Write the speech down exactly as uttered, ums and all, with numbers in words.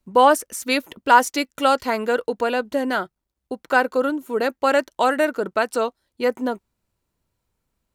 Boss Swift plastic cloth हँगर उपलब्ध ना, उपकार करून फुडें परत ऑर्डर करपाचो यत्न कर.